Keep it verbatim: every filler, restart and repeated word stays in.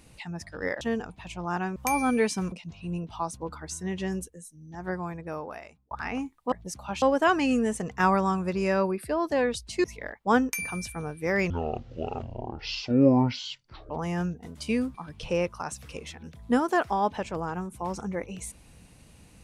chemist career. Of petrolatum falls under some containing possible carcinogens is never going to go away. Why? Well, this question. Well, without making this an hour-long video, we feel there's two here. One, it comes from a very non-glamorous source, petroleum, and two, archaic classification. Know that all petrolatum falls under a